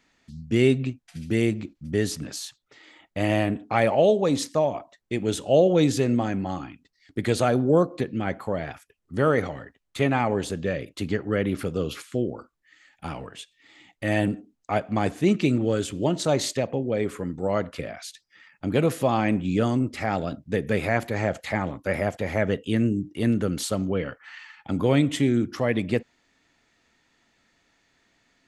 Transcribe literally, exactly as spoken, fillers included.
big, big business. And I always thought, it was always in my mind, because I worked at my craft very hard, ten hours a day to get ready for those four hours. And I, my thinking was, once I step away from broadcast, I'm going to find young talent that they have to have talent. They have to have it in, in them somewhere. I'm going to try to get